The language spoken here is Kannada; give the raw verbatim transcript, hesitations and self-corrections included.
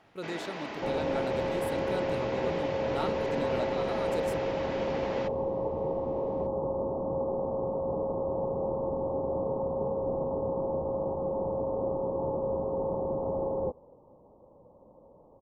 ಆಂಧ್ರ ಪ್ರದೇಶ ಮತ್ತು ತೆಲಂಗಾಣದಲ್ಲಿ ಸಂಕ್ರಾಂತಿ ಹಬ್ಬವನ್ನು ನಾಲ್ಕು ದಿನಗಳ ಕಾಲ ಆಚರಿಸುತ್ತಾರೆ.